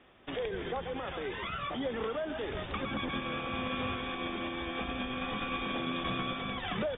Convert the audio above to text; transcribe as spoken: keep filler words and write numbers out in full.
El jaque mate, bien rebelde.